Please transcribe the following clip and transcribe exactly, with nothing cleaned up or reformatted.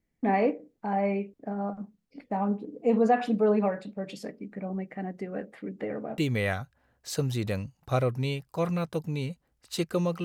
right? I uh, found it was actually really hard to purchase it. You could only kind of do it through their website. दैमाया सोमजिदों भारतनि कर्नाटकनि चिक्कमगलुर